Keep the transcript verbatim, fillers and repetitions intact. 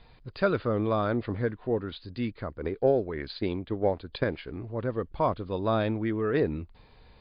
The telephone line from headquarters to D Company always seemed to want attention, whatever part of the line we were in.